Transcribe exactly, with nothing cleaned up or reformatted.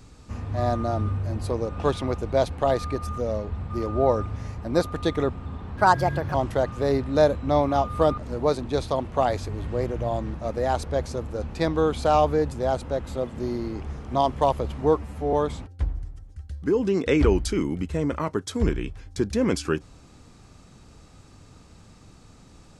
And, um, and so the person with the best price gets the, the award. And this particular project or contract, they let it known out front. It wasn't just on price, it was weighted on uh, the aspects of the timber salvage, the aspects of the nonprofit's workforce. Building eight oh two became an opportunity to demonstrate